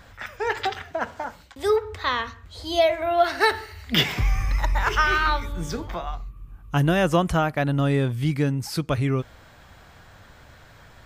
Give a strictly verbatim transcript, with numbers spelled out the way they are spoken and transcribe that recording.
Superhero. Super. Ein neuer Sonntag, eine neue Vegan Superhero.